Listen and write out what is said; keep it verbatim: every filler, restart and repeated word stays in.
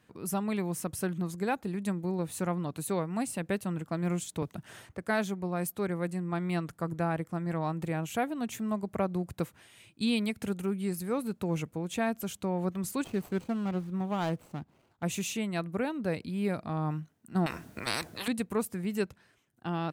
замыливался абсолютно взгляд, и людям было все равно. То есть, ой, Месси, опять он рекламирует что-то. Такая же была история в один момент, когда рекламировал Андрей Аршавин очень много продуктов, и некоторые другие звезды тоже. Получается, что в этом случае совершенно размывается ощущение от бренда, и э, ну, люди просто видят